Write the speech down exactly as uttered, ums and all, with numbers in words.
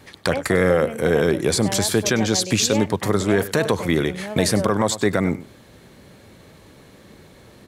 Tak já jsem přesvědčen, že spíš se mi potvrzuje v této chvíli. Nejsem prognostik a